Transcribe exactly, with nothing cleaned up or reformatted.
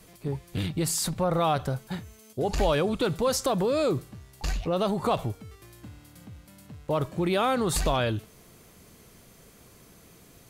E supărată. Opa, ia uite-l pe ăsta, bă! L-a dat cu capul. Parcurianu style.